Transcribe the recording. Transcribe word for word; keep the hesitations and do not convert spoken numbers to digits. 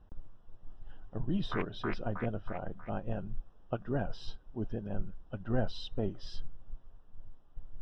A resource is identified by an address within an address space.